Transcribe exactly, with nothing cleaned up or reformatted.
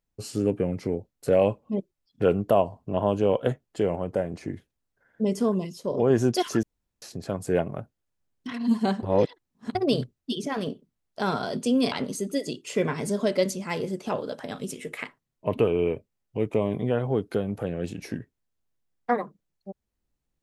事都不用做，只要没人到，然后就哎、就有人会带你去。没错没错。我也是，其实挺像这样的。然后那你你像你呃，今年啊你是自己去吗？还是会跟其他也是跳舞的朋友一起去看？哦，对对对，我会跟应该会跟朋友一起去。嗯，